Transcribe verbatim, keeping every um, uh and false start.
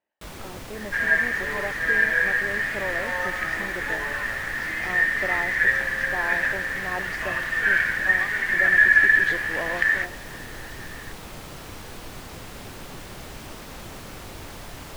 Ty nesmírně pohledavky na tu jejich roli v současné době, která je specifická jako nárůstem těch kybernetických útoků a vlastně